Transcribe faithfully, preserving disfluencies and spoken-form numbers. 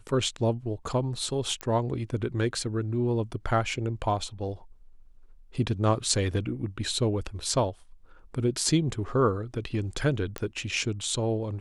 first love will come so strongly that it makes a renewal of the passion impossible. He did not say that it would be so with himself, but it seemed to her that he intended that she should so